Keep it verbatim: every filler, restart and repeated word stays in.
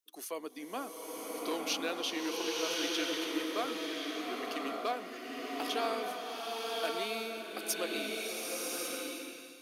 תקופה מדהימה, פתאום שני אנשים יכולים להחליט שהם מקימים בנק, ומקימים בנק. עכשיו, אני עצמאי.